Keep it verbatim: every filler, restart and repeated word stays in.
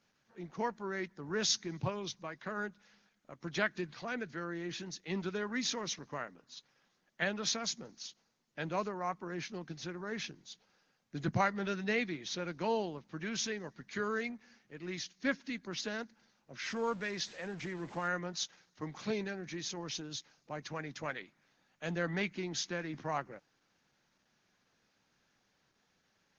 incorporate the risk imposed by current uh, projected climate variations into their resource requirements and assessments and other operational considerations. The Department of the Navy set a goal of producing or procuring at least fifty percent of shore-based energy requirements from clean energy sources by twenty twenty, and they're making steady progress.